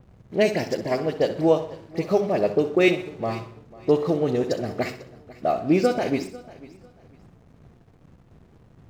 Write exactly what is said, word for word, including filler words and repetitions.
Ngay cả trận thắng và trận thua thì không phải là tôi quên mà tôi không có nhớ trận nào cả. Đó, lý do tại vì